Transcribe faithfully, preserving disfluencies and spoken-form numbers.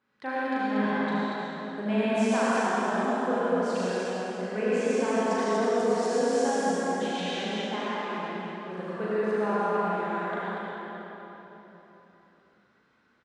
Darkening around, the man stopped with one foot on the stirrup and raised his eyes to Rose so suddenly that she shrank back again with a quick throbbing in her heart.